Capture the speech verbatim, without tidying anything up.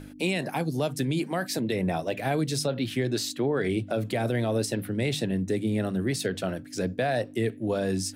And I would love to meet Mark someday now. Like, I would just love to hear the story of gathering all this information and digging in on the research on it, because I bet it was